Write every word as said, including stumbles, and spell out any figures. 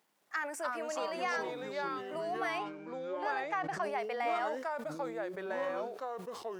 อ่านหนังสือพิมพ์วันนี้หรือยังรู้ไหมรู้ไหมเรื่องการไปเขาใหญ่ไปแล้วการไปเขาใหญ่ไปแล้วการไปเขา